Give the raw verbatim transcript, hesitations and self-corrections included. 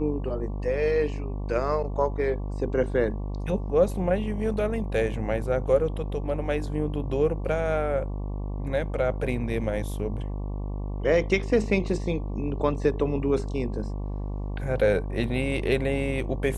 do Alentejo, Dão, qual que você prefere? Eu gosto mais de vinho do Alentejo, mas agora eu tô tomando mais vinho do Douro pra, né, pra aprender mais sobre. É, o que, que você sente assim quando você toma um Duas Quintas? Cara, ele, ele, o perfil